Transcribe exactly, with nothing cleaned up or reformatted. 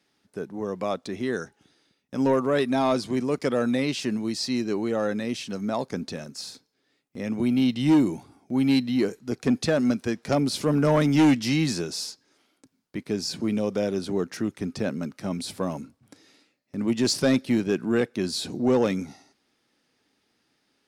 that we're about to hear. And Lord, right now, as we look at our nation, we see that we are a nation of malcontents. And we need you. We need you, the contentment that comes from knowing you, Jesus, because we know that is where true contentment comes from. And we just thank you that Rick is willing